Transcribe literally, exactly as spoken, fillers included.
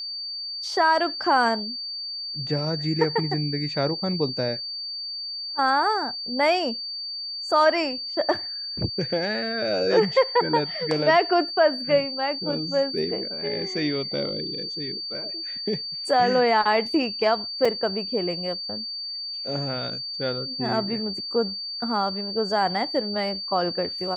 शाहरुख खान। जा जी ले अपनी जिंदगी, शाहरुख खान बोलता है? हाँ नहीं, सॉरी। अरे गलत गलत। मैं खुद फंस गई, मैं खुद बस फंस गई। देखा, ऐसे ही होता है भाई, ऐसे ही होता है। चलो यार ठीक है, अब फिर कभी खेलेंगे अपन। हाँ चलो हाँ, ठीक अभी है। मुझको हाँ अभी मेरे को जाना है, फिर मैं कॉल करती हूँ।